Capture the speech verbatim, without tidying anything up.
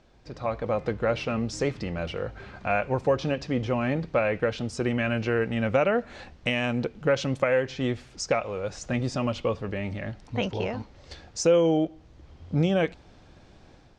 To talk about the Gresham safety measure. Uh, we're fortunate to be joined by Gresham City Manager Nina Vetter and Gresham Fire Chief Scott Lewis. Thank you so much both for being here. Thank you. So, Nina,